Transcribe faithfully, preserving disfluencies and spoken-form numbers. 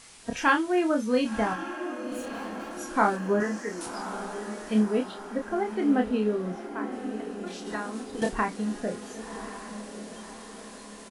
A tramway was laid down, cars were introduced, in which the collected material was packed and pushed down to the packing place.